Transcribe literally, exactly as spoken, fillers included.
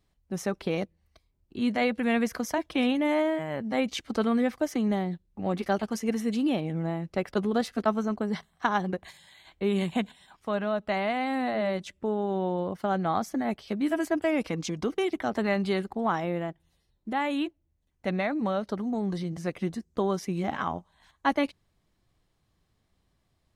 não sei o quê. E daí, a primeira vez que eu saquei, né, daí, tipo, todo mundo já ficou assim, né, onde que ela tá conseguindo esse dinheiro, né, até que todo mundo achou que eu tava fazendo coisa errada. E foram até, tipo, falar, nossa, né, o que a Bia tá fazendo pra ele? Que a gente duvida que ela tá ganhando dinheiro com Wire, né. Daí, até minha irmã, todo mundo, gente, desacreditou, assim, real. Até que